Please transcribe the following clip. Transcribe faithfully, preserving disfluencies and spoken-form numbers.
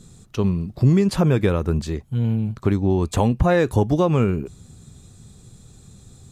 좀 국민 참여계라든지 음. 그리고 정파의 거부감을